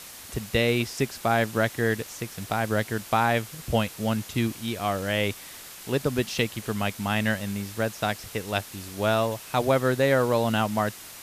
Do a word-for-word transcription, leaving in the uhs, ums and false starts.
today. six five record, six and five record, five point one two E R A. Little bit shaky for Mike Minor, and these Red Sox hit lefties well. However, they are rolling out Mart